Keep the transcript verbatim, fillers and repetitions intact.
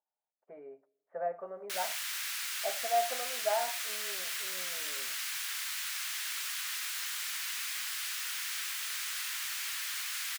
que você vai economizar. É que você vai economizar em, em...